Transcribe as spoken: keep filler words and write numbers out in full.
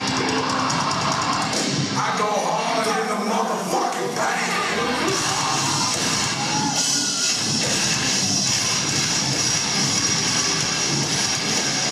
I go hard in the motherfucking paint.